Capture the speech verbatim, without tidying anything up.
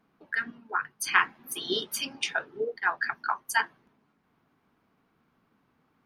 毛巾或刷子清除污垢及角質